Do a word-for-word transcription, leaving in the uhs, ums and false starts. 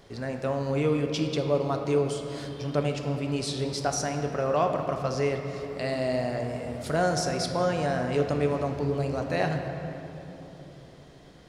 Né? Então eu e o Tite, agora o Matheus, juntamente com o Vinícius, a gente está saindo para a Europa para fazer é, França, Espanha, eu também vou dar um pulo na Inglaterra.